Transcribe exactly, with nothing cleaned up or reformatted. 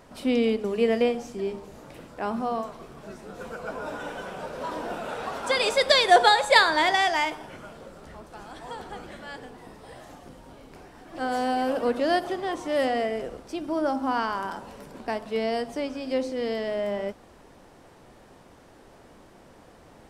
去努力的练习，然后这里是对的方向，来来来。好烦啊！呃，我觉得真的是进步的话，感觉最近就是。